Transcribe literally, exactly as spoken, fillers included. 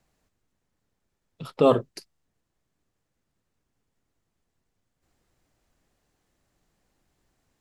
اخترت.